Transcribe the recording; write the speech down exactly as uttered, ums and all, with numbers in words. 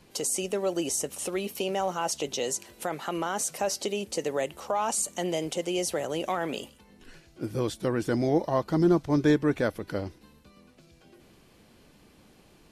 to see the release of three female hostages from Hamas custody to the Red Cross and then to the Israeli army. Those stories and more are coming up on Daybreak Africa.